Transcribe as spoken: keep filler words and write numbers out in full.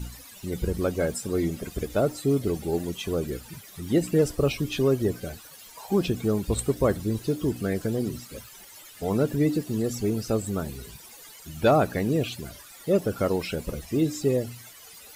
не предлагать свою интерпретацию другому человеку. Если я спрошу человека, хочет ли он поступать в институт на экономиста, он ответит мне своим сознанием: да, конечно, это хорошая профессия,